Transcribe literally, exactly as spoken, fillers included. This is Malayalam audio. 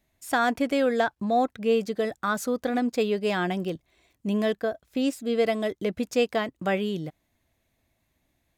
സാധ്യതയുള്ള മോർട്ട്ഗേജുകൾ ആസൂത്രണം ചെയ്യുകയാണെങ്കിൽ നിങ്ങൾക്ക് ഫീസ് വിവരങ്ങൾ ലഭിച്ചേക്കാൻ വഴിയില്ല.